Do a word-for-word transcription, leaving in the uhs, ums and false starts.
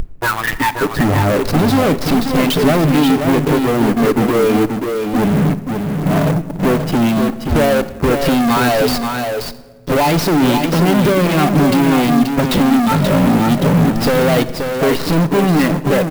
to have it. So those are like some stages. That would be the everyday uh, fourteen, fourteen miles twice a week, and then going out and doing a training match on the weekend. So like there's something that, that